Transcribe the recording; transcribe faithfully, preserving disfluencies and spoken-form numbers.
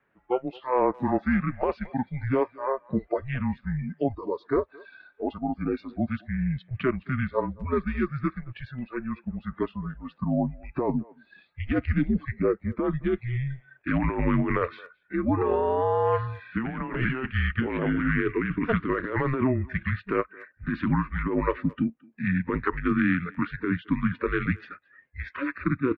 Vamos a conocer más en profundidad a compañeros de Onda Vasca. Vamos a conocer a esas voces que escuchan ustedes, algunas de ellas desde hace muchísimos años, como es el caso de nuestro invitado, Iñaki de Mújica. ¿Qué tal, Iñaki? Eh, uno, muy buenas. Eh, bueno, seguro, Iñaki, que hola, muy bien. Oye, por cierto, me acaba de mandar un ciclista de Seguros Bilbao una foto y va en camino de la clásica de Istondo y está en el Leitza. Y está la carga